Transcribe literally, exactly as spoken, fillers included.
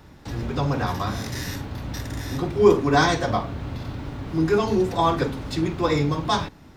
ไม่ต้องมาดราม่ามึงก็พูดกับกูได้แต่แบบมึงก็ต้อง move on กับชีวิตตัวเองบ้างป่ะ